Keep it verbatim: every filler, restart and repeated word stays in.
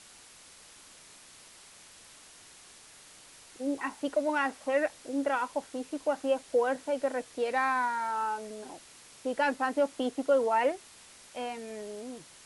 Y así como hacer un trabajo físico así de fuerza y que requiera, no, sí, cansancio físico igual. em,